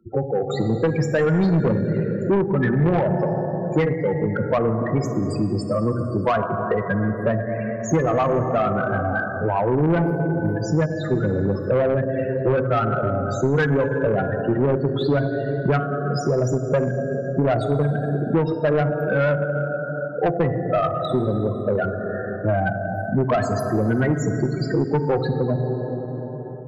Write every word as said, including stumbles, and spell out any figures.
kokouksiin, mutta oikeastaan jo niiden ulkoinen muoto kertoo, kuinka paljon kristillisyydestä on otettu vaikutteita. Nimittäin siellä lauletaan ää, lauluja, sieltä suurelle johtajalle, luetaan ää, suuren johtajan kirjoituksia, ja siellä sitten tilaisuuden johtaja ää, opettaa suuren johtajan ää, mukaisesti. Ja nämä itse tutkistelukokoukset ovat